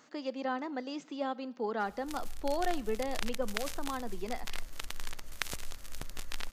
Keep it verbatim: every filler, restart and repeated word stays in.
எதிரான மலேசியாவின் போராட்டம் போரை விட மிக மோசமானது என